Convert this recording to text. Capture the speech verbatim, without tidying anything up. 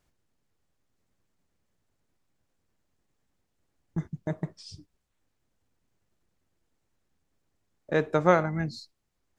اتفقنا، ماشي.